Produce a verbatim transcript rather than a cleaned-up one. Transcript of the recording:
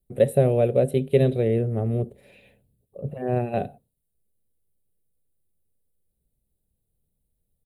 empresa o algo así quieren revivir un mamut. O sea,